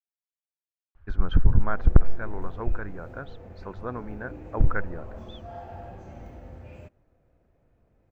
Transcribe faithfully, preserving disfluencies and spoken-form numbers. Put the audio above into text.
Els organismes formats per cèl·lules eucariotes se'ls denomina eucariotes.